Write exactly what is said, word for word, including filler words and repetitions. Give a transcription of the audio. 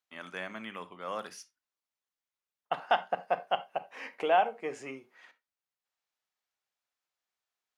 Ni el D M ni los jugadores. Claro que sí.